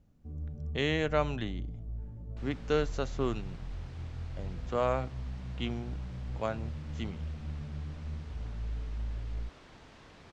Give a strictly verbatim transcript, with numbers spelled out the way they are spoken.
A. Ramli, Victor Sassoon, and Chua Gim Guan Jimmy.